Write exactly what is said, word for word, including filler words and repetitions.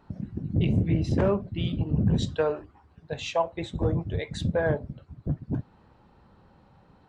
If we serve tea in crystal, the shop is going to expand.